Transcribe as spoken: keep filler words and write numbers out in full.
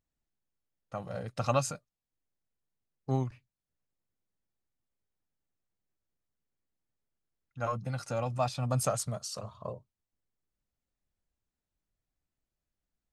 طب آه، انت خلاص. قول. لو اديني اختيارات بقى عشان انا بنسى اسماء الصراحه. اه.